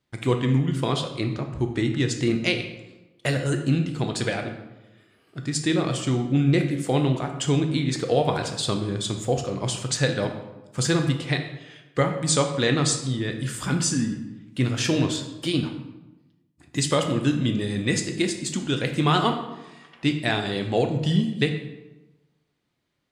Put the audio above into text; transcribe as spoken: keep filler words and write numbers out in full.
har gjort det muligt for os at ændre på babyers D N A, allerede inden de kommer til verden. Og det stiller os jo unægteligt for nogle ret tunge etiske overvejelser, som, som forskeren også fortalte om. For selvom vi kan, bør vi så blande os i, i fremtidige generationers gener? Det spørgsmål ved min næste gæst i studiet rigtig meget om. Det er Morten Dige Læk.